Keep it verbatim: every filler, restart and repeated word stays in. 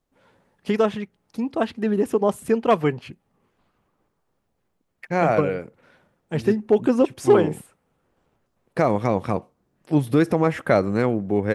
Quem tu acha de... Quem tu acha que deveria ser o nosso centroavante agora? Cara, A gente de- tem poucas opções. tipo, calma, calma, calma. Os dois estão machucados, né? O Borré